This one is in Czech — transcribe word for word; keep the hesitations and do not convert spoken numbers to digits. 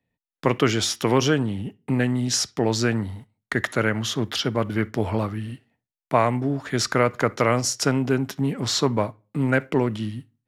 Protože stvoření není splození, ke kterému jsou třeba dvě pohlaví. Pán Bůh je zkrátka transcendentní osoba, neplodí,